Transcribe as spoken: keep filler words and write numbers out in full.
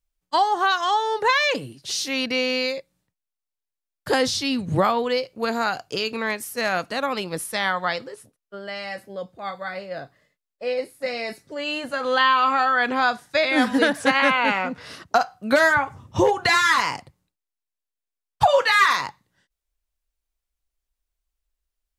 on her own page. She did. Because she wrote it with her ignorant self. That don't even sound right. Listen to the last little part right here. It says, please allow her and her family time. uh, girl, who died? Who died?